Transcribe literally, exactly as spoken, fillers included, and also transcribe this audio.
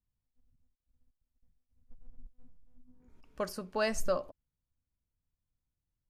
Por supuesto.